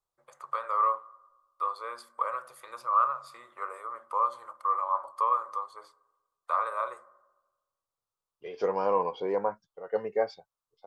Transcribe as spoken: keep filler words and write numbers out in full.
Estupendo, bro. Entonces, bueno, este fin de semana, sí, yo le digo a mi esposo y nos programamos todo, entonces, dale, dale. Listo, hermano, no se diga más, te espero acá en mi casa.